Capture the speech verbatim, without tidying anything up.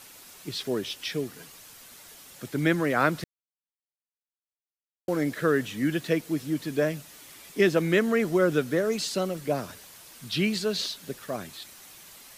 is for his children. But the memory I'm taking, I want to encourage you to take with you today is a memory where the very Son of God, Jesus the Christ,